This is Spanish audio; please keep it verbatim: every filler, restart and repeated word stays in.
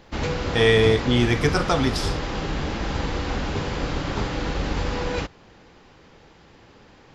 Eh, ¿y de qué trata Bleach?